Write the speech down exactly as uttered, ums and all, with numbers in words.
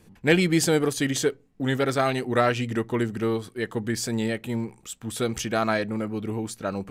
Nelíbí se mi prostě, když se univerzálně uráží kdokoliv, kdo jakoby se nějakým způsobem přidá na jednu nebo druhou stranu.